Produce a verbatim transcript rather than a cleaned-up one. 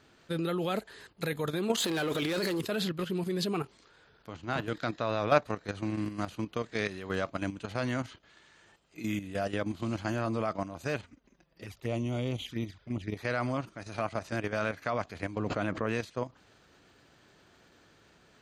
tendrá lugar, recordemos, en la localidad de Cañizares el próximo fin de semana. Pues nada, yo encantado de hablar porque es un asunto que llevo ya con él muchos años y ya llevamos unos años dándolo a conocer. Este año es como si dijéramos, gracias a la Asociación de Ribera de les Cabas que se involucra en el proyecto,